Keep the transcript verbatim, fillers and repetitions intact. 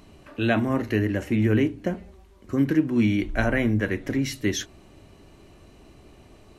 La morte della figlioletta contribuì a rendere triste